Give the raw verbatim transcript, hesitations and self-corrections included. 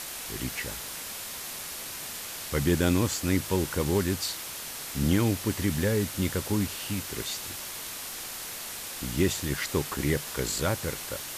Ричард. Победоносный полководец не употребляет никакой хитрости. Если что крепко заперто,